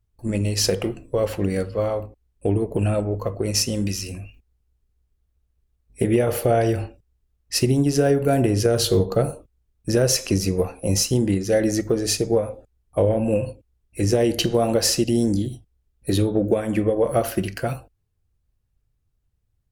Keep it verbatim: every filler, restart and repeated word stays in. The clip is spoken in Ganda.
kkumi n'esatu Wafulu yavaawo olw'okunaabuuka kw'ensimbi zino. Ebyafaayo. Siringi za Uganda ezaasooka zaasikizibwa ensimbi ezaali zikozesebwa awamu ezaayitibwanga siringi ez'obugwanjuba bwa Afirika